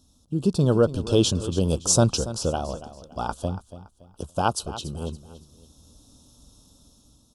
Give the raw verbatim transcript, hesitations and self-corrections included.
You're getting a reputation for being eccentric, said Alec, laughing, if that's what you mean.